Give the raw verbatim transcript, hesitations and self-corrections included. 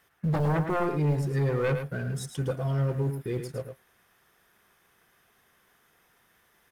The motto is a reference to the honorable fates of